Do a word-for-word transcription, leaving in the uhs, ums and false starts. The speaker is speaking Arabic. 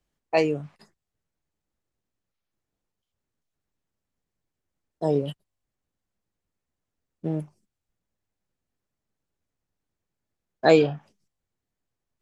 ايوه. ايوه. مم. ايوه.